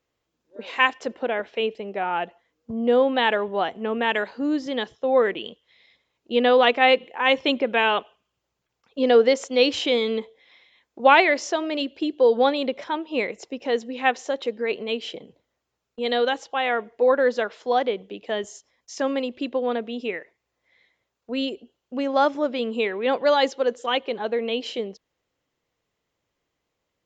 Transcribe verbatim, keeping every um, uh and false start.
We have to put our faith in God no matter what, no matter who's in authority. You know, like I, I think about, you know, this nation. Why are so many people wanting to come here? It's because we have such a great nation. You know, that's why our borders are flooded, because so many people want to be here. We we love living here. We don't realize what it's like in other nations.